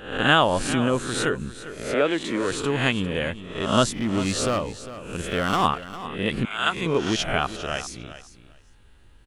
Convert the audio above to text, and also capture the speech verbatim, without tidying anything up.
Now I'll soon know for certain. If the other two are still hanging there, it must be really so. But if they are not, it can be nothing but witchcraft that I see.